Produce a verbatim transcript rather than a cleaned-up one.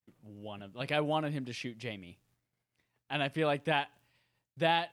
one of like I wanted him to shoot Jamie, and I feel like that that